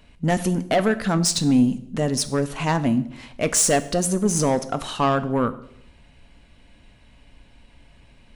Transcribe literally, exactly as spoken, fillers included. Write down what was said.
Nothing ever comes to me that is worth having except as the result of hard work.